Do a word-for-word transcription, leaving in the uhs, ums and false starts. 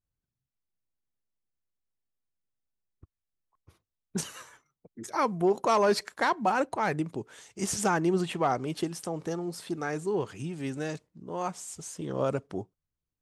Acabou com a lógica, acabaram com o anime, pô. Esses animes ultimamente, eles estão tendo uns finais horríveis, né? Nossa senhora, pô.